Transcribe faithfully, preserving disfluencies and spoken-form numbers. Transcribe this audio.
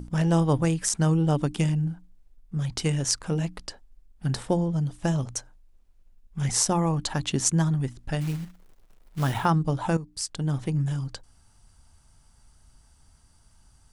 My love awakes no love again, my tears collect and fall unfelt. My sorrow touches none with pain, my humble hopes to nothing melt.